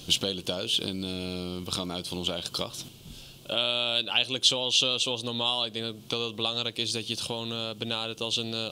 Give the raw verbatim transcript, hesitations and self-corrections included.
We spelen thuis en uh, we gaan uit van onze eigen kracht. Uh, eigenlijk zoals, uh, zoals normaal. Ik denk dat, dat het belangrijk is dat je het gewoon uh, benadert als een, uh,